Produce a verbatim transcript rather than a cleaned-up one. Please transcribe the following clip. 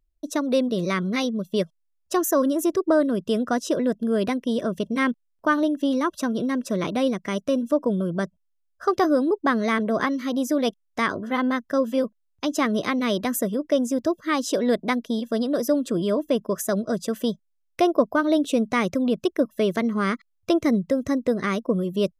trong đêm để làm ngay một việc. Trong số những YouTuber nổi tiếng có triệu lượt người đăng ký ở Việt Nam, Quang Linh Vlog trong những năm trở lại đây là cái tên vô cùng nổi bật. Không theo hướng mukbang làm đồ ăn hay đi du lịch, tạo drama câu view, anh chàng Nghệ An này đang sở hữu kênh YouTube hai triệu lượt đăng ký với những nội dung chủ yếu về cuộc sống ở châu Phi. Kênh của Quang Linh truyền tải thông điệp tích cực về văn hóa, tinh thần tương thân tương ái của người Việt.